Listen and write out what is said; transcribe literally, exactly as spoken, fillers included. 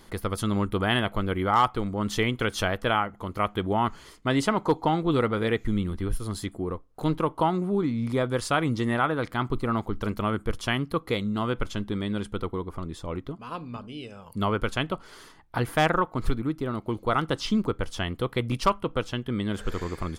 che sta facendo molto bene da quando è arrivato, è un buon centro eccetera, il contratto è buono, ma diciamo che Okongwu dovrebbe avere più minuti, questo sono sicuro. Contro Okongwu gli avversari in generale dal campo tirano col trentanove per cento, che è il nove per cento in meno rispetto a quello che fanno di solito. Mamma mia, nove per cento. Al ferro contro di lui tirano col quarantacinque per cento, che è diciotto per cento in meno rispetto a quello che fanno di